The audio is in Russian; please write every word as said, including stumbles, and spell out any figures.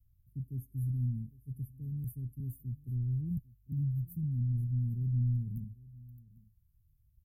этой точки зрения, это вполне соответствует правовым и легитимным международным нормам.